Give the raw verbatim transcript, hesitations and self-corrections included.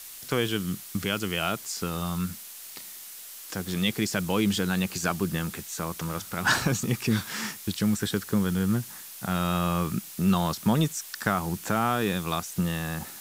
To je, že viac a viac. Um, takže niekedy sa bojím, že na nejaký zabudnem, keď sa o tom rozpráva s niekým, že čomu sa všetkom venujeme. Uh, no, Smolnická huta je vlastne